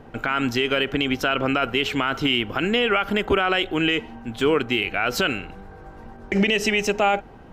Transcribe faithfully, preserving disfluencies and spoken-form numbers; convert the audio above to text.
काम जे गरे पनि विचारभन्दा देशमाथि भन्ने राख्ने कुरालाई उनले जोड दिएका छन्।